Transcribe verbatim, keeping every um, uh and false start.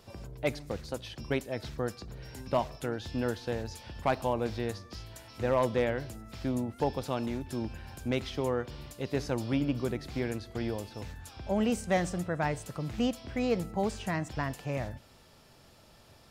experts, such great experts, doctors, nurses, trachologists. They're all there to focus on you, to make sure it is a really good experience for you also. Only Svensson provides the complete pre- and post-transplant care.